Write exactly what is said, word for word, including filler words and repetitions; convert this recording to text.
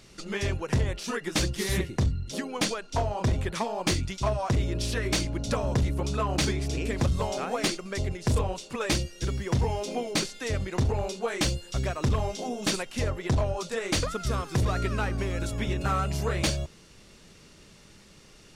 The man with hair triggers again. You and what army could harm me? D R E and Shady with Doggy from Long Beach. They came a long way to making these songs play. It'll be a wrong move to stare me the wrong way. I got a long ooze and I carry it all day. Sometimes it's like a nightmare, just being Andre.